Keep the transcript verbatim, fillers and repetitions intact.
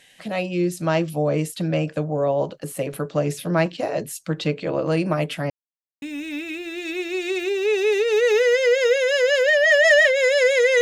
Can I use my voice to make the world a safer place for my kids, particularly my trans?